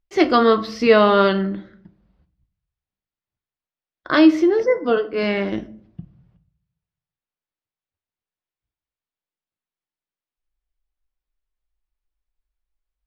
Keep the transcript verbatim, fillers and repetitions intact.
Hice como opción. Ay, sí, no sé por qué.